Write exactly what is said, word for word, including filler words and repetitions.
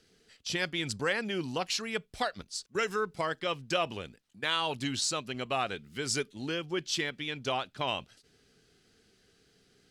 Champion's brand new luxury apartments, River Park of Dublin. Now do something about it. Visit live with champion dot com.